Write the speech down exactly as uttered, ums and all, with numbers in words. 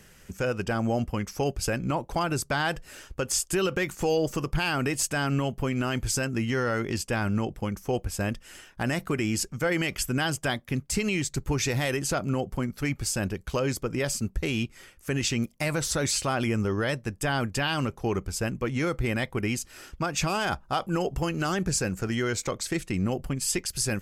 Further down one point four percent, not quite as bad, but still a big fall for the pound. It's down zero point nine percent. The euro is down zero point four percent. And equities, very mixed. The Nasdaq continues to push ahead. It's up zero point three percent at close, but the S and P finishing ever so slightly in the red. The Dow down a quarter percent, but European equities much higher, up zero point nine percent for the Euro Stoxx fifty, zero point six percent